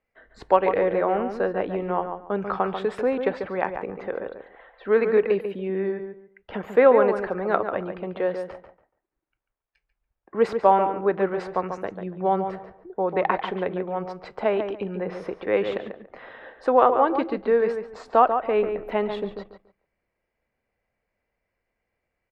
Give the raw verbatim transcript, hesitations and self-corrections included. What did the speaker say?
spot it early on so that you're not unconsciously just reacting to it. It's really good if you can feel when it's coming up and you can just respond with the response that you want or the action that you want to take in this situation. So what I want you to do is start paying attention to